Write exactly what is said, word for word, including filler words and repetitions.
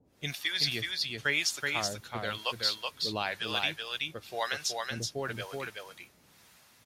Enthusiasts, Enthusiasts praise the praise cars, the cars for, their looks, for their looks, reliability, reliability performance, performance, and affordability. affordability.